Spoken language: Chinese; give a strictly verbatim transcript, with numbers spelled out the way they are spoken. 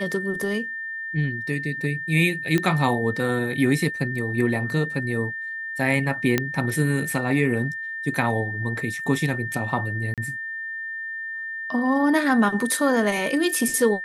的，对不对？嗯，对对对，因为又刚好我的有一些朋友，有两个朋友在那边，他们是沙拉越人，就刚好我们可以去过去那边找他们这样子。哦，那还蛮不错的嘞，因为其实我